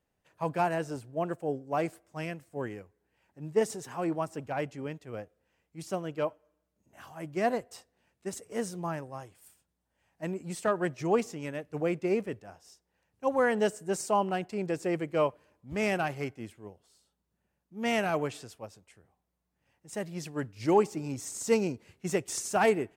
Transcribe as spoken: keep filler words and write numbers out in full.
how God has this wonderful life planned for you. And this is how he wants to guide you into it. You suddenly go, now I get it. This is my life. And you start rejoicing in it the way David does. Nowhere in this, this Psalm nineteen does David go, man, I hate these rules. Man, I wish this wasn't true. Instead, he's rejoicing, he's singing, he's excited.